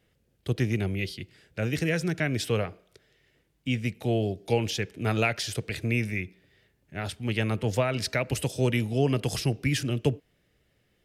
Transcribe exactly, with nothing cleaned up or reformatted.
το τι δύναμη έχει. Δηλαδή δεν χρειάζεται να κάνεις τώρα ειδικό κόνσεπτ, να αλλάξεις το παιχνίδι, ας πούμε, για να το βάλεις κάπως στο χορηγό, να το χρησιμοποιήσουν, να το